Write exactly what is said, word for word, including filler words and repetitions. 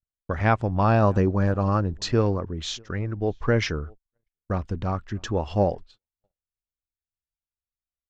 For half a mile they went on until a restrainable pressure brought the doctor to a halt.